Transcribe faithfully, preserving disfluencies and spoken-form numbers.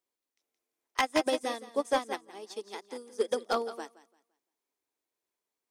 Azerbaijan, quốc gia nằm ngay trên ngã tư giữa Đông Âu và